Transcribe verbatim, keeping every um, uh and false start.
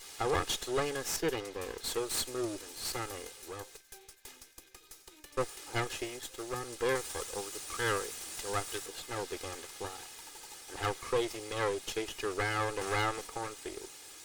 I watched Lena sitting there, so smooth and sunny and welcome. How she used to run barefoot over the prairie until after the snow began to fly, and how Crazy Mary chased her round and round the cornfield,